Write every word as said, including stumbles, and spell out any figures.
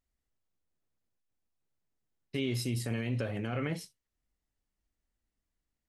Sí, sí, son eventos enormes.